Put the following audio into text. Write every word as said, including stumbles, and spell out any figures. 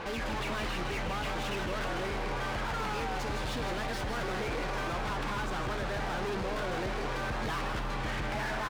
You can try to get bottom, she was doing her nigga. I can give it to the shit like a smart little nigga. No pop pies, I run it up, I need more of a nigga. Nah.